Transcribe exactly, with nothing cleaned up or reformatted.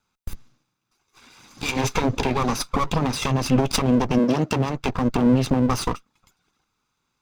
En esta entrega las cuatro naciones luchan independientemente contra un mismo invasor.